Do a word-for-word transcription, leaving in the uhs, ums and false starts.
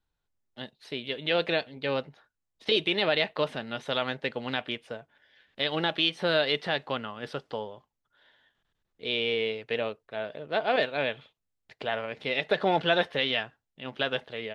Eh, Sí, yo, yo creo, yo, sí, tiene varias cosas, no es solamente como una pizza. Eh, una pizza hecha a cono, eso es todo. Eh, pero, claro, a, a ver, a ver. Claro, es que esto es como un plato estrella. Es un plato estrella.